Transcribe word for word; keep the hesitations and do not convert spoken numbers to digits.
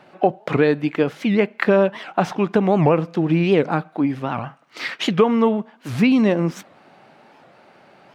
o predică, fie că ascultăm o mărturie a cuiva. Și Domnul vine în